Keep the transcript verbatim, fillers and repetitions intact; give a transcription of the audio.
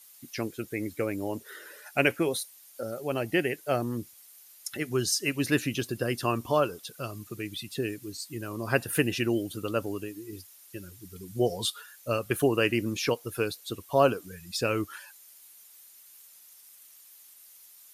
chunks of things going on. And of course, uh, when I did it, um, it was it was literally just a daytime pilot um, for B B C Two. It was, you know, and I had to finish it all to the level that it is, you know, that it was uh, before they'd even shot the first sort of pilot, really. So